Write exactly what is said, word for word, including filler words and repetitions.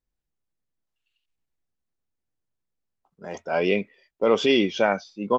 Está bien. Pero sí, o sea, sí